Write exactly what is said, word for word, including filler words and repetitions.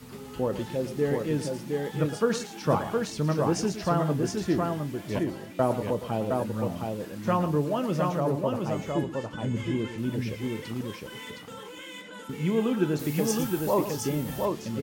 For it because there For is because there the is first trial. The first remember, trial. this is trial number this is two. trial number two. Yeah. Trial before yeah. Pilate. Trial before Pilate. And trial number one was on trial one was on trial before the high Jewish leadership. Jewish leadership. You alluded to this because you alluded to this because Daniel quotes.